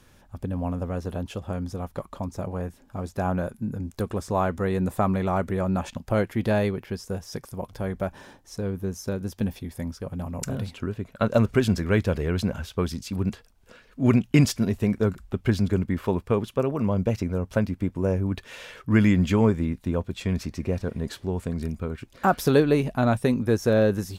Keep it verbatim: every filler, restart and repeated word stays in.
I've been in one of the residential homes that I've got contact with. I was down at um, Douglas Library in the Family Library on National Poetry Day, which was the sixth of October. So there's uh, there's been a few things going on already. That's terrific. And, and the prison's a great idea, isn't it? I suppose it's, you wouldn't wouldn't instantly think the, the prison's going to be full of poets, but I wouldn't mind betting there are plenty of people there who would really enjoy the, the opportunity to get out and explore things in poetry. Absolutely, and I think there's a, there's a